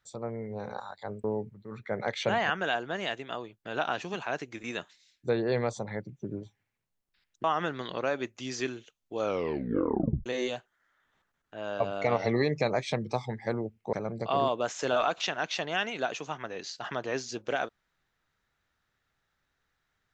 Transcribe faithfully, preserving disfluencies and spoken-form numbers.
مثلا كان له بدور كان اكشن لا يا حاجة. عم، الالماني قديم قوي، لا اشوف الحاجات الجديده. زي ايه مثلا حاجات الجديدة؟ هو عامل من قريب الديزل وليا. طب كانوا اه. حلوين، كان الاكشن بتاعهم حلو والكلام ده كله؟ آه بس لو اكشن اكشن يعني، لا شوف احمد عز، احمد عز برقبه.